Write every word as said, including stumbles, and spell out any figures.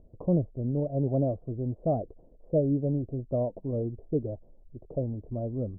Coniston nor anyone else was in sight, save Anita's dark-robed figure, which came into my room.